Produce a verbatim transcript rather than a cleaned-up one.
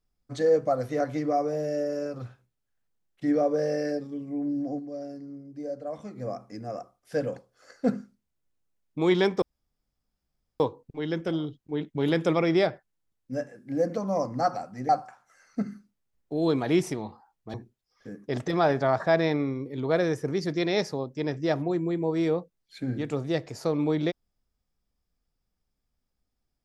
Noche parecía que iba a haber, que iba a haber un, un buen día de trabajo y que va, y nada, cero. Muy lento, muy lento el, muy, muy lento el bar hoy día. Ne- Lento no, nada, diré nada. Uy, malísimo. Mal. Sí, El tema de trabajar en, en lugares de servicio tiene eso, tienes días muy, muy movidos sí, y otros días que son muy lentos.